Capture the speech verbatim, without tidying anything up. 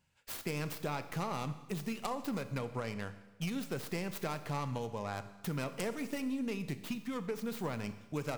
Stamps dot com is the ultimate no-brainer. Use the Stamps dot com mobile app to mail everything you need to keep your business running without